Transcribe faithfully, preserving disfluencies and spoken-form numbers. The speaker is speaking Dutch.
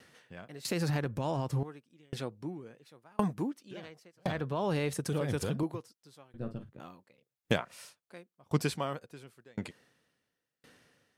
Ja. En dus steeds als hij de bal had, hoorde ik iedereen zo boeien. Ik zo, waarom boet iedereen ja. steeds als hij de bal heeft? En toen had ik dat gegoogeld, toen zag ik dat. Oh, oké. Okay. Ja. Okay, maar goed, het is maar het is een verdenking.